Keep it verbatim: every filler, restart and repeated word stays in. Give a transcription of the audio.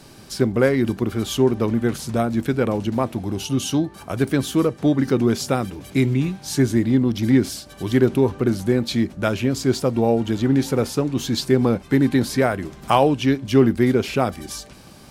Assembleia do Professor da Universidade Federal de Mato Grosso do Sul, a Defensora Pública do Estado, Eni Cesarino Diniz, o diretor-presidente da Agência Estadual de Administração do Sistema Penitenciário, Aldia de Oliveira Chaves,